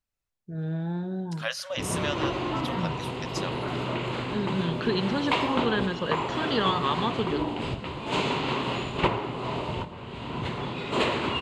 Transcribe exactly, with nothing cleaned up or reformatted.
갈 어. 수만 있으면은 그쪽 가는 게 음. 좋겠지 아무래도. 음, 음. 그 인턴십 프로그램에서 애플이랑 아마존 연,